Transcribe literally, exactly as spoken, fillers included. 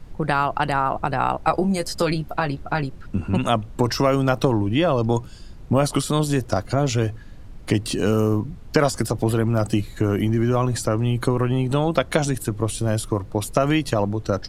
Ako dál a dál a dál. A umieť to líp a líp a líp. Uh-huh. A počúvajú na to ľudia? Lebo moja skúsenosť je taká, že keď teraz, keď sa pozrieme na tých individuálnych stavebníkov rodinných domov, tak každý chce proste najskôr postaviť, alebo teda